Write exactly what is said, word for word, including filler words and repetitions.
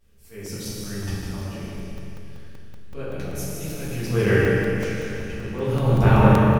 Face of supreme technology. But uh, seventy-five years later, Wilhelm Bauer